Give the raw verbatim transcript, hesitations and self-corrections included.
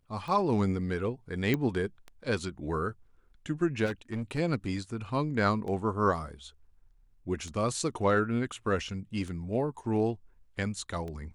A hollow in the middle enabled it, as it were, to project in canopies that hung down over her eyes, which thus acquired an expression even more cruel and scowling.